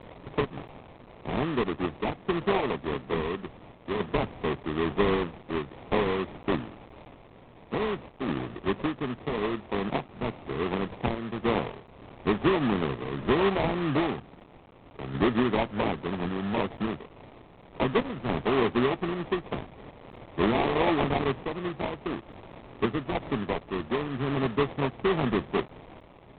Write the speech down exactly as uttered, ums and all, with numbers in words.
And that if you've got control of your bird, your best place to reserve is air speed. Air speed will keep it carried for enough vector when it's time to go. The zoom maneuver, zoom and boom, can give you that margin when you most need it. A good example is the opening sequence. The arrow went out at seventy-five feet. His adjusting vector gained him an additional two hundred feet.